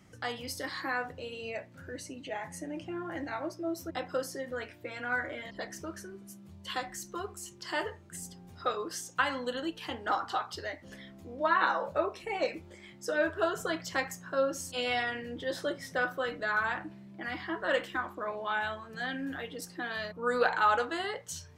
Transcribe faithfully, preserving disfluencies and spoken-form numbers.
I used to have a Percy Jackson account, and that was mostly, I posted like fan art and textbooks and textbooks, text posts. I literally cannot talk today. Wow, okay. So I would post like text posts and just like stuff like that. And I had that account for a while, and then I just kind of grew out of it.